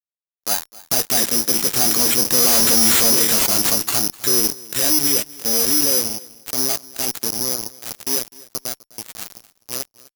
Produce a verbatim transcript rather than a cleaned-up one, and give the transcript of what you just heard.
ใต้ๆเป็นประธานของส่วนตัวเราลงสองเอกสารสำคัญคือแผนเวียดโอลิเลงสำหรับการเปลี่ยนเมือง